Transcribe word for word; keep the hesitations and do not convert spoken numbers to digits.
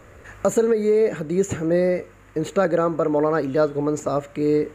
असल में ये हदीस हमें इंस्टाग्राम पर मौलाना इलियास गुमन साहब के